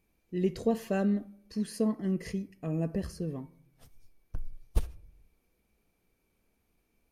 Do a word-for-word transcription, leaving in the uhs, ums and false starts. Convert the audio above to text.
Les trois femmes, poussant un cri en l'apercevant.